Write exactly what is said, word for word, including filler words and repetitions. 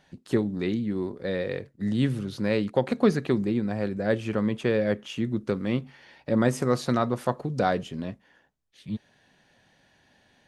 que eu leio, é, livros, né? E qualquer coisa que eu leio, na realidade, geralmente é artigo também, é mais relacionado à faculdade, né?